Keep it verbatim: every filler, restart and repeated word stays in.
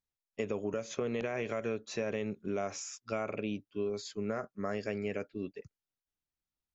Edo gurasoenera igarotzearen lazgarritasuna mahaigaineratu dute.